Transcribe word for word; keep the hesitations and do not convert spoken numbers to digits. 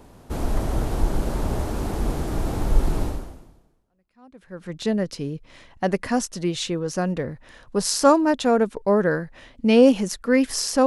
Of her virginity and the custody she was under was so much out of order, nay, his grief so